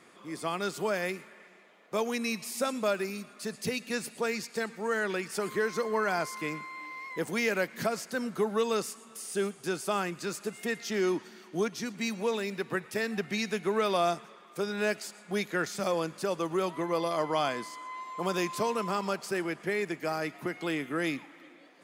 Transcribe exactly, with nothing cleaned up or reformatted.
He's on his way, but we need somebody to take his place temporarily. So here's what we're asking. If we had a custom gorilla suit designed just to fit you, would you be willing to pretend to be the gorilla for the next week or so until the real gorilla arrives? And when they told him how much they would pay, the guy quickly agreed.